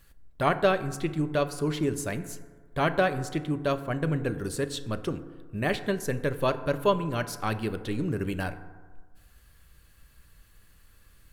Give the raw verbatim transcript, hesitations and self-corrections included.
Tata institute of social science, Tata institute of fundamental research மற்றும் national centre for performing arts ஆகியவற்றையும் நிறுவினார்.